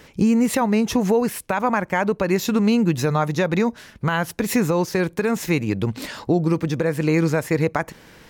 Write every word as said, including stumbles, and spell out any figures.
E inicialmente o voo estava marcado para este domingo, dezenove de abril, mas precisou ser transferido. O grupo de brasileiros a ser repatriado